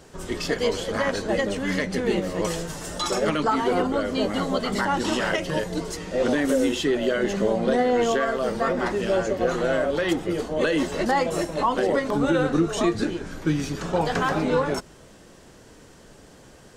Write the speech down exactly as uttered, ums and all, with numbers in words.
Ik zeg wel straat, dat is gekke dingen hoor. Dat kan ook niet willen blijven, doen, want ik sta zo gek op. We nemen het niet serieus, gewoon lekker gezellig, maar maakt niet uit. Uh, leven, leven. Nee, anders ben ik in de broek zitten, dus je ziet gewoon.